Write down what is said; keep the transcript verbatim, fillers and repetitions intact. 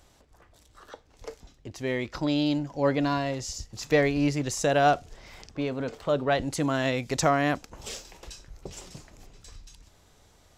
It's very clean, organized. It's very easy to set up, be able to plug right into my guitar amp.